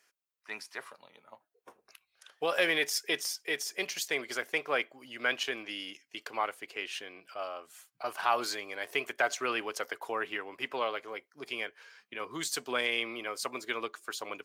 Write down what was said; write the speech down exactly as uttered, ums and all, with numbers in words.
things differently, you know? Well, I mean, it's it's it's interesting because I think, like you mentioned, the the commodification of of housing, and I think that that's really what's at the core here. When people are like like looking at, you know, who's to blame, you know, someone's going to look for someone to